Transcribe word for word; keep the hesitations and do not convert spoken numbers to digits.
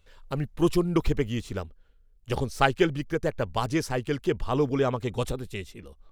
আমি প্রচণ্ড ক্ষেপে গিয়েছিলাম যখন সাইকেল বিক্রেতা একটা বাজে সাইকেলকে ভালো বলে আমাকে গছাতে চেয়েছিল।